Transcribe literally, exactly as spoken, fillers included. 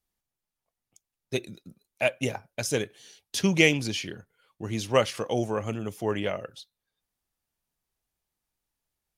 They, uh, yeah, I said it. Two games this year where he's rushed for over one hundred forty yards.